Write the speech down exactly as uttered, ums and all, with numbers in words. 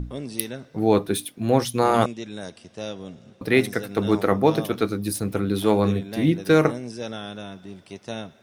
Вот, то есть можно смотреть, как это будет работать, вот этот децентрализованный Twitter.